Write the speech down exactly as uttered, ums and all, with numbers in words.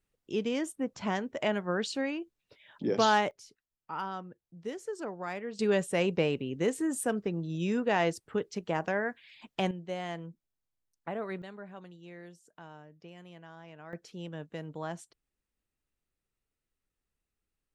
it is the tenth anniversary, yes. but um, this is a Writers U S A baby. This is something you guys put together. And then I don't remember how many years uh, Danny and I and our team have been blessed